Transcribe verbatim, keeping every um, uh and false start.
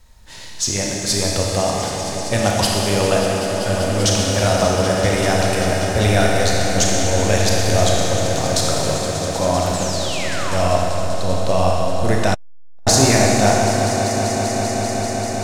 siihen, siihen tota, ennakkostudiolle myöskin erääntävuoden pelin jälkeen. Pelin jälkeen sitten myöskin tuo lehdistötilaisuus otetaan ensi kaudella mukaan. Ja tuota, pyritään siihen, että